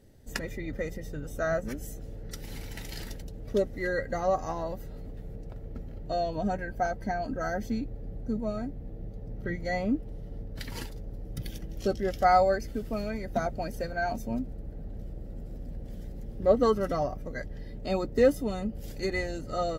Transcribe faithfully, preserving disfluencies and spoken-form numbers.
Just make sure you pay attention to the sizes. Clip your dollar off um, one hundred five count dryer sheet coupon for your game. Clip your fireworks coupon, your five point seven ounce one. Both those are a dollar off, okay. And with this one, it is uh,